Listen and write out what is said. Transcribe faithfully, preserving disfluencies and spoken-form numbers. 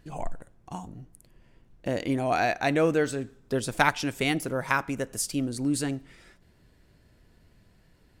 hard. Um, uh, you know, I, I know there's a there's a faction of fans that are happy that this team is losing.